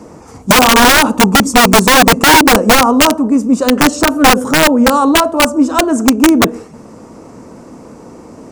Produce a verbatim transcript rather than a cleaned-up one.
Ja Allah, du gibst mir gesunde Kinder. Ja Allah, du gibst mich eine rechtschaffene Frau. Ja Allah, du hast mich alles gegeben.